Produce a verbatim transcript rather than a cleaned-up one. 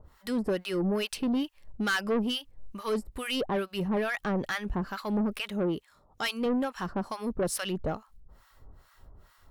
যদিও মৈথিলী, মাগহী, ভোজপুৰী আৰু বিহাৰৰ আন আন ভাষাসমূহকে ধৰি অন্যান্য ভাষাসমূহ প্ৰচলিত।